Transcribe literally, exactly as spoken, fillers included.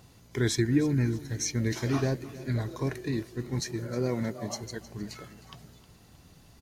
Recibió una educación de calidad en la corte y fue considerada una princesa culta.